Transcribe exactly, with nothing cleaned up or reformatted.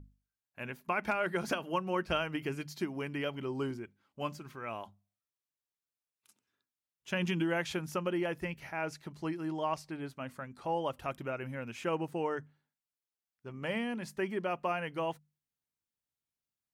And if my power goes out one more time because it's too windy, I'm going to lose it once and for all. Changing direction. Somebody I think has completely lost it is my friend Cole. I've talked about him here on the show before. The man is thinking about buying a golf